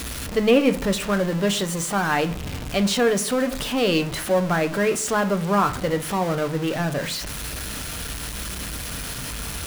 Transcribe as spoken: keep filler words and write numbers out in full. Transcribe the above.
The native pushed one of the bushes aside and showed a sort of cave formed by a great slab of rock that had fallen over the others.